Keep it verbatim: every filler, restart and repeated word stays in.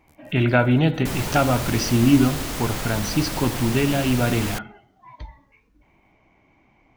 El gabinete estaba presidido por Francisco Tudela y Varela.